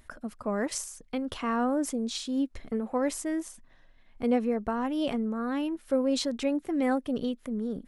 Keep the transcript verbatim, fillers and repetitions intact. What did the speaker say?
of course, and cows and sheep and horses, and of your body and mine, for we shall drink the milk and eat the meat.